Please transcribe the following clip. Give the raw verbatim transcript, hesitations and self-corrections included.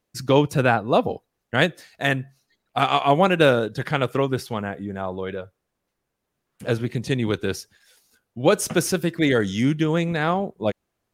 go to that level, right? And I, I wanted to, to kind of throw this one at you now, Loida, as we continue with this. What specifically are you doing now, like